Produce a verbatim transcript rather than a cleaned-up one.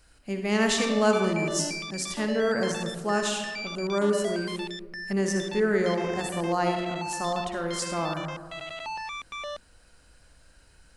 a vanishing loveliness, as tender as the flush of the rose leaf and as ethereal as the light of a solitary star.